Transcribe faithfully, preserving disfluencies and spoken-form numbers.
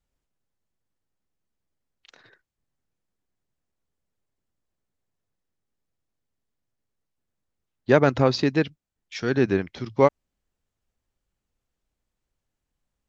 Ya ben tavsiye ederim. Şöyle derim. Türk var.